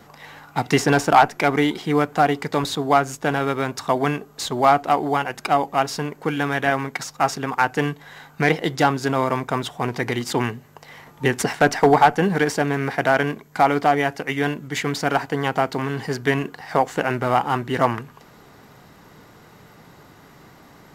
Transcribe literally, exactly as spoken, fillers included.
ኣብቲ ስነ ስርዓት ቀብሪ ህይወት ታሪክ ቶም ስዋት ዝተነበበ እንትኸውን ስዋት ኣብ እዋን ዕጥቃዊ ቃልስን ኩሉ መዳዩ ምንቅስቃስ ልምዓትን መሪሕ እጃም ዝነበሮም ከም ዝኾኑ ተገሊጹ ቤት ጽሕፈት ሕወሓትን ርእሰ መምሕዳርን ካልኦት ኣብያተ ዕዮን ብሹም ሰራሕተኛታቶምን ህዝብን ሕቑፊ ዕንበባ ኣንቢሮም